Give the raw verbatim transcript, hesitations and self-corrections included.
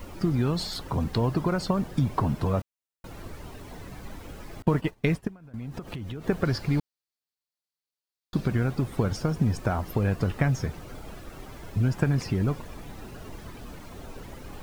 tu Dios con todo tu corazón y con toda tu mente. Porque este mandamiento que yo te prescribo no es superior a tus fuerzas ni está fuera de tu alcance. No está en el cielo